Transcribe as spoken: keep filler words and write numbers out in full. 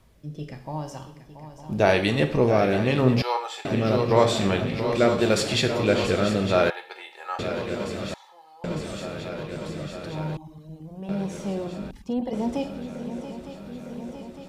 Dica cosa? Dai, vieni a provare, almeno un giorno, settimana prossima, il club della schiscia ti lasceranno andare le bride, no? Tieni presente